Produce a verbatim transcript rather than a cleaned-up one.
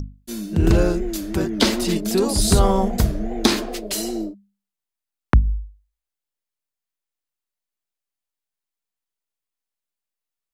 Le petit ourson.